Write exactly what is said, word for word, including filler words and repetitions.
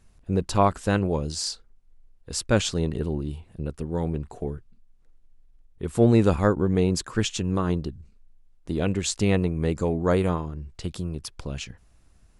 And the talk then was, especially in Italy and at the Roman court, if only the heart remains Christian-minded, the understanding may go right on taking its pleasure.